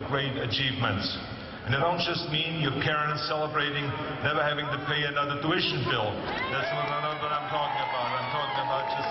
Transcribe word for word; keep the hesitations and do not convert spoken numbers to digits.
Great achievements. And it don't just mean your parents celebrating never having to pay another tuition bill. That's not what I'm talking about. I'm talking about just